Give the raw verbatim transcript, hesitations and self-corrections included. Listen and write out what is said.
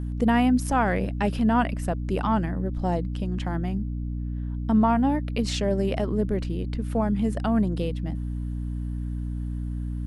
"Then I am sorry I cannot accept the honor," replied King Charming. "A monarch is surely at liberty to form his own engagement."